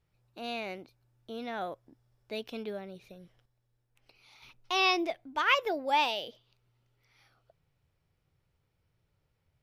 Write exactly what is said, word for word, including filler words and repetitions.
And, you know, they can do anything. And by the way,